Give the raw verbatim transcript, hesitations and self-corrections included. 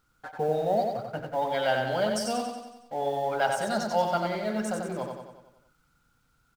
como o en el almuerzo o las cenas o también en el desayuno.